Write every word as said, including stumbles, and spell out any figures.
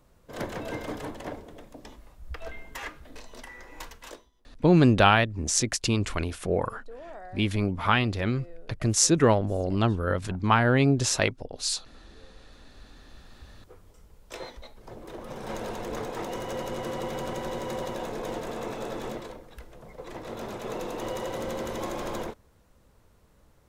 Bowman died in sixteen twenty-four, leaving behind him a considerable number of admiring disciples.